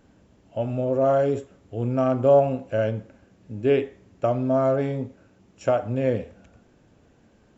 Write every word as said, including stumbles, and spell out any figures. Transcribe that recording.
Omurice Unadon and Date Tamarind Chutney